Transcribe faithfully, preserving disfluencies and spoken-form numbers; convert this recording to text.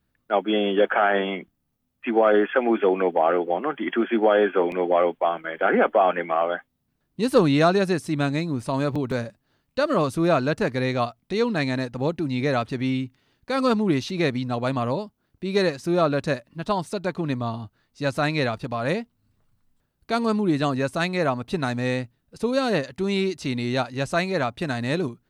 နောက်ပြီးရင်ရခိုင်စီးပွားရေးစက်မှုဇုံတို့ဘာလို့ပေါ့နော်ဒီအထူးစီးပွားရေးဇုံတို့ဘာလို့ပါမယ်ဒါတွေကပါနေမှာပဲမြစ်ဆုံရေအားလျှပ်စစ်စီမံကိန်းကိုဆောင်ရွက်ဖို့အတွက်တပ်မတော်အစိုးရလက်ထက်ကလေးကတရုတ်နိုင်ငံနဲ့သဘောတူညီခဲ့တာဖြစ်ပြီးကန့်ကွက်မှုတွေရှိခဲ့ပြီးနောက်ပိုင်းမှာတော့ပြီးခဲ့တဲ့အစိုးရလက်ထက်၂၀၁၁ခုနှစ်မှာရပ်ဆိုင်းခဲ့တာဖြစ်ပါတယ်ကန့်ကွက်မှုတွေကြောင့်ရပ်ဆိုင်းခဲ့တာမဖြစ်နိုင်ပဲအစိုးရရဲ့အတွင်းရေးအခြေအနေအရရပ်ဆိုင်းခဲ့တာဖြစ်နိုင်တယ်လို့